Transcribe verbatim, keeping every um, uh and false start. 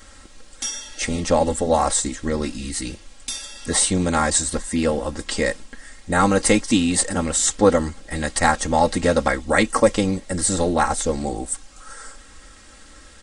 Change all the velocities, really easy. This humanizes the feel of the kit. Now I'm going to take these and I'm going to split them and attach them all together by right-clicking, and this is a lasso move.